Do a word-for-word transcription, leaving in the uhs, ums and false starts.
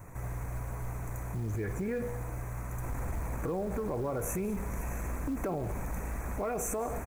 Vamos ver aqui. Pronto, agora sim. Então, olha só